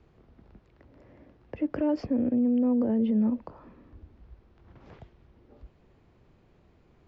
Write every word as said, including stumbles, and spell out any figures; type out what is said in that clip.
прекрасно но немного одиноко